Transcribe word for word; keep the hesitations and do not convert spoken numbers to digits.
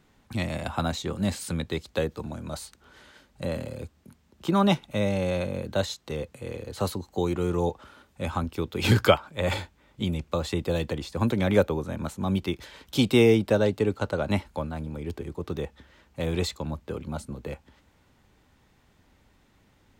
えー、話をね進めていきたいと思います。えー、昨日ね、えー、出して、えー、早速こういろいろ反響というか、えー、いいねいっぱい押していただいたりして本当にありがとうございます。まあ見て聞いていただいている方がねこんなにもいるということで、えー、嬉しく思っておりますので、